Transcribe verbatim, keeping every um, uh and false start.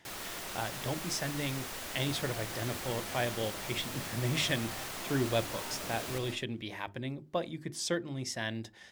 Uh, don't be sending any sort of identifiable patient information through webhooks. That really shouldn't be happening, but you could certainly send